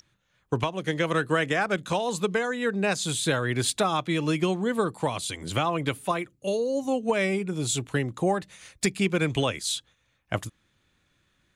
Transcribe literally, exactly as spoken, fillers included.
Republican Governor Greg Abbott calls the barrier necessary to stop illegal river crossings, vowing to fight all the way to the Supreme Court to keep it in place. After